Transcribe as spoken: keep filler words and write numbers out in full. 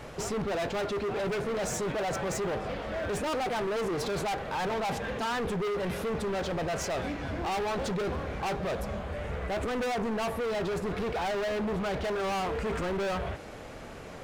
Simple. I try to keep everything as simple as possible. It's not like I'm lazy, it's just that I don't have time to do it and think too much about that stuff. I want to get output. That render I did nothing, I just did click array, move my camera, click render.